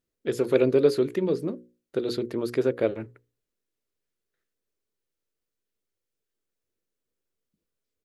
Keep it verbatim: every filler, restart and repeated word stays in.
Esos fueron de los últimos, ¿no? De los últimos que sacaron.